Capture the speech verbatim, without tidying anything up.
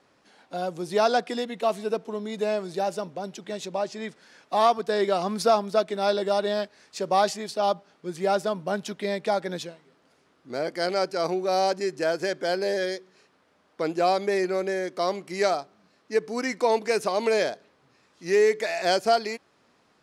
वज़ियाला के लिए भी काफ़ी ज़्यादा पुरुमीद हैं। वज़ीर आज़म बन चुके हैं। शहबाज शरीफ आप बताइएगा, हमजा हमजा किनारे लगा रहे हैं, शहबाज शरीफ साहब वज़ीर आज़म बन चुके हैं, क्या कहना चाहेंगे? मैं कहना चाहूँगा जी, जैसे पहले पंजाब में इन्होंने काम किया, ये पूरी कौम के सामने है। ये एक ऐसा लीडर